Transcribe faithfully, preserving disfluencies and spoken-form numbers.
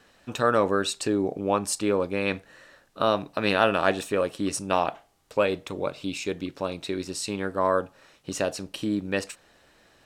turnovers to one steal a game. Um, I mean, I don't know. I just feel like he's not played to what he should be playing to. He's a senior guard. He's had some key missed.